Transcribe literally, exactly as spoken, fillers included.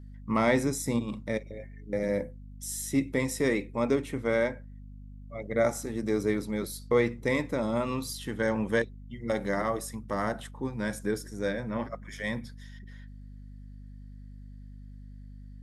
Mas, assim, é, é, se pense aí, quando eu tiver, com a graça de Deus, aí, os meus oitenta anos, tiver um velhinho legal e simpático, né? Se Deus quiser, não rabugento.